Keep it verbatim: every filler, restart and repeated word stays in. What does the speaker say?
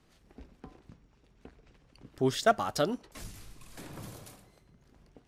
Push the button.